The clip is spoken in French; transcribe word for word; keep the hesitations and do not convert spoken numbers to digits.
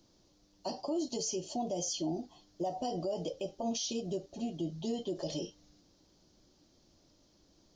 À cause de ses fondations, la pagode est penchée de plus de deux degrés.